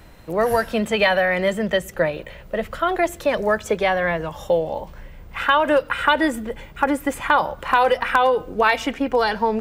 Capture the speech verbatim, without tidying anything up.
We're working together, and isn't this great? But if Congress can't work together as a whole, how do how does how does this help? How do, how why should people at home